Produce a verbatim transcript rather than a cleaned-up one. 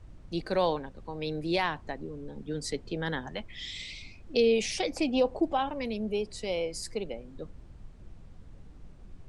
di cronaca, come inviata di un, di un settimanale, e scelsi di occuparmene invece scrivendo.